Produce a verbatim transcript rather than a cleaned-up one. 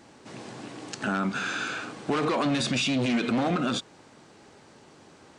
Um, what I've got on this machine here at the moment is